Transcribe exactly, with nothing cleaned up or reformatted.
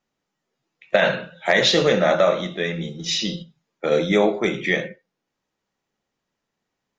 但还是会拿到一堆明细和优惠券